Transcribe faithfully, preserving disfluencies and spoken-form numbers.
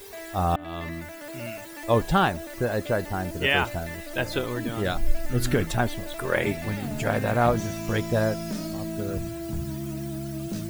Um, mm. Oh, thyme. I tried thyme for the yeah, first time. That's what we're doing. Yeah, it's good. Thyme smells great when you dry that out. Just break that off the